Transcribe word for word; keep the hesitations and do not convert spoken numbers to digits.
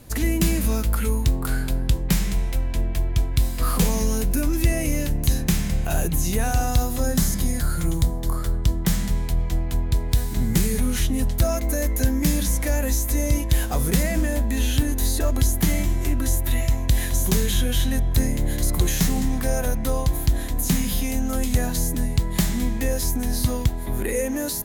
Взгляни вокруг, холодом веет от дьявольских рук. Мир уж не тот, это мир скоростей, а время бежит все быстрей и быстрей. Слышишь ли ты сквозь шум городов тихий, но ясный небесный зов? Время